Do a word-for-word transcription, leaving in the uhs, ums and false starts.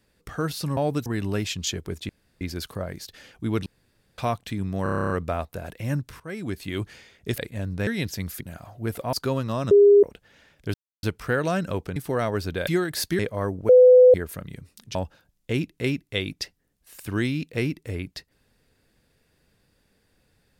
personal, all the relationship with Jesus Christ. We would talk to you more about that and pray with you if and they're experiencing now with all that's going on in the world. There's a prayer line open twenty-four hours a day. If you're experiencing, are waiting to hear from you. Call eight eight eight, three eight eight,